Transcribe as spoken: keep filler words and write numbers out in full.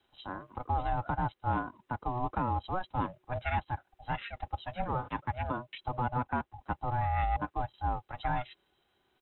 Пополнила ходатайство такого лукавого свойства в интересах защиты подсудимого необходимо, чтобы адвокат, который находится в противоречии